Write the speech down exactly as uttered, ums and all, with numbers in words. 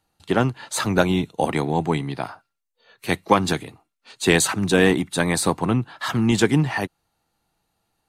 이란 상당히 어려워 보입니다. 객관적인 제삼자의 입장에서 보는 합리적인 해